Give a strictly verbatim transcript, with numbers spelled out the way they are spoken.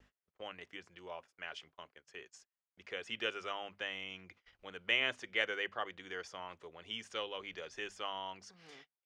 the point if he doesn't do all the Smashing Pumpkins hits. Because he does his own thing. When the band's together, they probably do their songs, but when he's solo, he does his songs. Mm-hmm.